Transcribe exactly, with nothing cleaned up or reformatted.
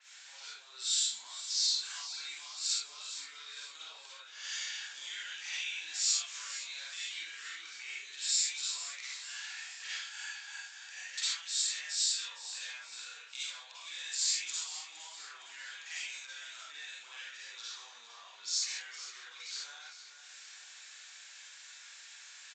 It was months. How many months it was, we really don't know. But when you're in pain and suffering, I think you'd agree with me, it just seems like time stands still. And, uh, you know, a minute seems a lot longer when you're in pain than a minute when everything was going well. Is, can everybody relate to that?